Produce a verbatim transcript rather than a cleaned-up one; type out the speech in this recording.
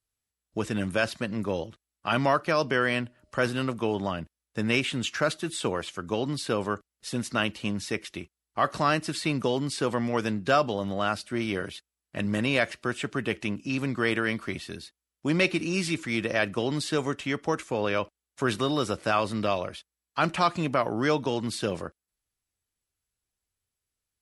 with an investment in gold. I'm Mark Alberian, president of Goldline, the nation's trusted source for gold and silver since nineteen sixty. Our clients have seen gold and silver more than double in the last three years, and many experts are predicting even greater increases. We make it easy for you to add gold and silver to your portfolio for as little as one thousand dollars. I'm talking about real gold and silver.